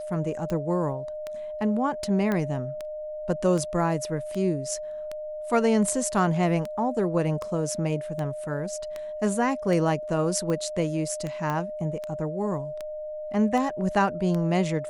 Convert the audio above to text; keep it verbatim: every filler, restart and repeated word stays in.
from the other world and want to marry them, but those brides refuse, for they insist on having all their wedding clothes made for them first, exactly like those which they used to have in the other world, and that without being measured